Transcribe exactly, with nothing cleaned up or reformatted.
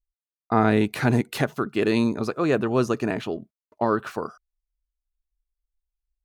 I kind of kept forgetting. I was like, "Oh yeah, there was like an actual arc for